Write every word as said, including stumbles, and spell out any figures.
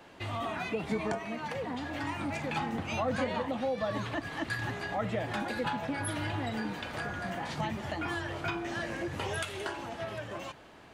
Go Cooper. R J, get in the hole, buddy. R J. If you can't get in, then climb the fence.